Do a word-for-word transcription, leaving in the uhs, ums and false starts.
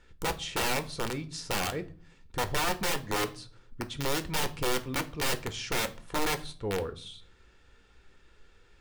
Put shelves on each side to hold more goods, which made my cave look like a shop full of stores.